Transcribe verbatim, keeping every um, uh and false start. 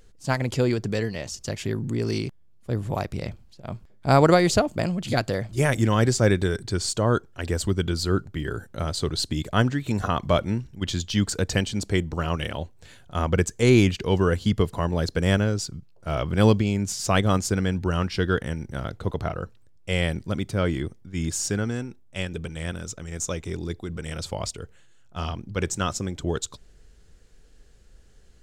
It's not going to kill you with the bitterness. It's actually a really flavorful I P A. So uh, what about yourself, man? What you got there? Yeah, you know, I decided to to start, I guess, with a dessert beer, uh, so to speak. I'm drinking Hot Button, which is Juke's Attentions Paid Brown Ale, uh, but it's aged over a heap of caramelized bananas, uh, vanilla beans, Saigon cinnamon, brown sugar, and uh, cocoa powder. And let me tell you, the cinnamon and the bananas, I mean, it's like a liquid bananas Foster, um, but it's not something towards